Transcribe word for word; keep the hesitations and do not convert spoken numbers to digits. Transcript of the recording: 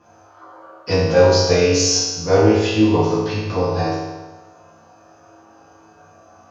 In those days, very few of the people had